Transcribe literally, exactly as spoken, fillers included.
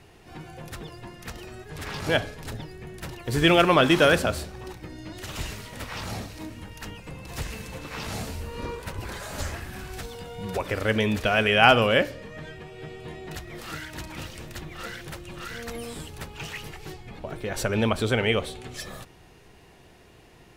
Mira. Ese tiene un arma maldita de esas. Buah, qué reventada le he dado, eh. Buah, que ya salen demasiados enemigos.